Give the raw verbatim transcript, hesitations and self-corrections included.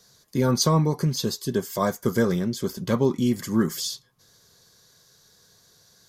The ensemble consisted of five pavilions with double-eaved roofs.